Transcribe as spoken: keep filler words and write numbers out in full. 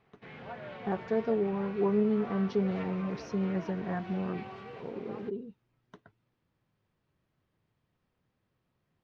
After the war, women in engineering were seen as an abnormality.